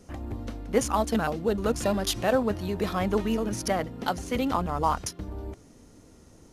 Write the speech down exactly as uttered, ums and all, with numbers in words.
This Altima would look so much better with you behind the wheel instead of sitting on our lot.